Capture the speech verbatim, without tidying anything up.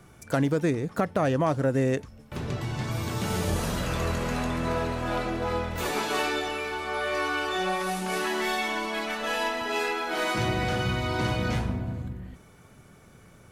கணிவது கட்டாயமாகிறது.